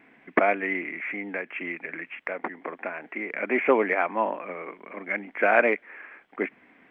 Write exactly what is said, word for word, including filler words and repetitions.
i pali sindaci delle città più importanti. Adesso vogliamo eh, organizzare quest-